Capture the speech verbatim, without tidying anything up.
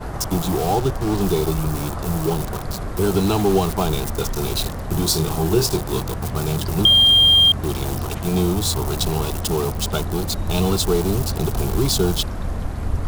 gives you all the tools and data you need in one place. They're the number one finance destination, producing a holistic look at financial news, including breaking news, original editorial perspectives, analyst ratings, independent research,